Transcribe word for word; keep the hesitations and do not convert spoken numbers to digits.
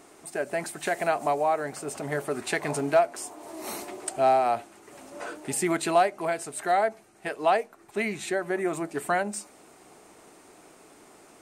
Thanks for checking out my watering system here for the chickens and ducks. Uh, if you see what you like, go ahead and subscribe, hit like. Please share videos with your friends.